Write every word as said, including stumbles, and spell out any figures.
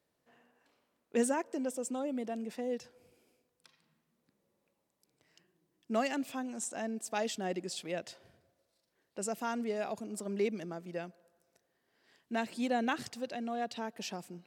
Wer sagt denn, dass das Neue mir dann gefällt? Neuanfang ist ein zweischneidiges Schwert. Das erfahren wir auch in unserem Leben immer wieder. Nach jeder Nacht wird ein neuer Tag geschaffen.